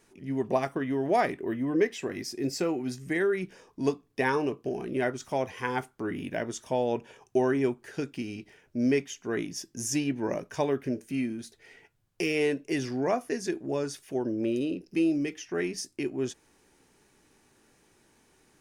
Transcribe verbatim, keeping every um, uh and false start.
you were black or you were white or you were mixed race. And so it was very looked down upon. You know, I was called half-breed. I was called Oreo cookie, mixed race, zebra, color confused. And as rough as it was for me being mixed race, it was